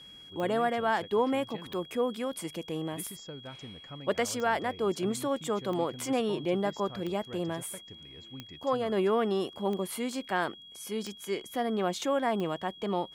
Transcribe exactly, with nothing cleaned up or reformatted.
我々は同盟国と協議を続けています。私は NATO 事務総長とも常に連絡を取り合っています。今夜のように今後数時間、数日、さらには将来にわたっても